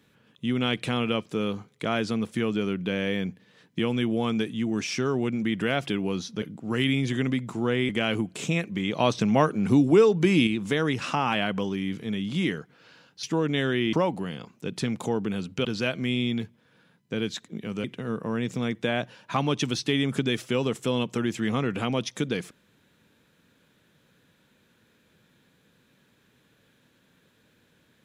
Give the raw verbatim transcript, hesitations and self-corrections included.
You and I counted up the guys on the field the other day, and the only one that you were sure wouldn't be drafted was the ratings are going to be great. A guy who can't be, Austin Martin, who will be very high, I believe, in a year. Extraordinary program that Tim Corbin has built. Does that mean that it's, you know, that, or, or anything like that? How much of a stadium could they fill? They're filling up thirty-three hundred. How much could they fill?